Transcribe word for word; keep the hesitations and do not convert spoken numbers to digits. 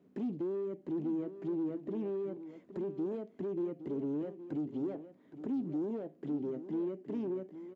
Привет, привет, привет, привет, привет, привет, привет, привет, привет, привет, привет, привет.